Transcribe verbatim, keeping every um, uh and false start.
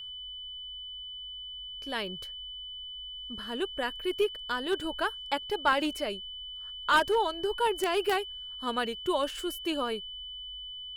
Client, ভালো প্রাকৃতিক আলো ঢোকা একটা বাড়ি চাই। আধো অন্ধকার জায়গায় আমার একটু অস্বস্তি হয়।